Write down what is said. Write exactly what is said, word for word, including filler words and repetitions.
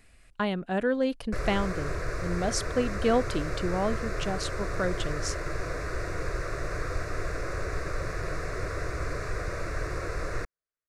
I am utterly confounded, and must plead guilty to all your just reproaches.